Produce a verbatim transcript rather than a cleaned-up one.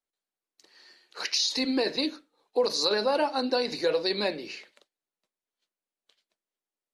Kečč s timmad-ik ur teẓriḍ ara anda i tegreḍ iman-ik.